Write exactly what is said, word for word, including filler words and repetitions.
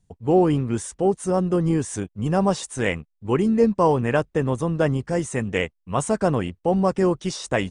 ボーイングスポーツ&ニュースに生出演。五輪連覇を狙って臨んだにかい戦で、まさかの一本負けを喫した